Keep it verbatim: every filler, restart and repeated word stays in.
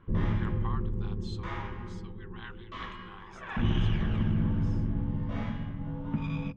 We are part of that soul, so we rarely recognize that.